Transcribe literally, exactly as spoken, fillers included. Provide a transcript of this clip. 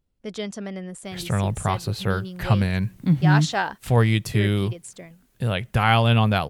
The gentleman in the sandy external processor come in mm-hmm. Yasha for you to like dial in on that